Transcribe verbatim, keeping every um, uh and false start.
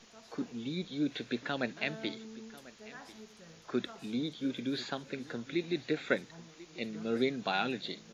could lead you to become an M P, could lead you to do something completely different in marine biology.